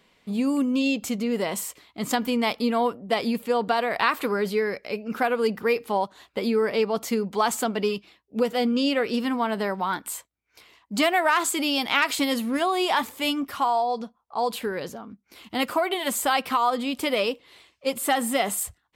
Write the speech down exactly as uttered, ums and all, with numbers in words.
you need to do this, and something that, you know, that you feel better afterwards. You're incredibly grateful that you were able to bless somebody with a need or even one of their wants. Generosity in action is really a thing called altruism. And according to Psychology Today, it says this: